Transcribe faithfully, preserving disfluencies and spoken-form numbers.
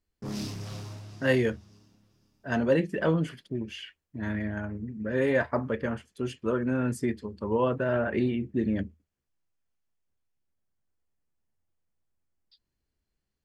ايوه. انا بقالي كتير قوي ما شفتوش يعني، بقالي حبه كده ما شفتوش لدرجه ان انا نسيته. طب هو ده ايه الدنيا؟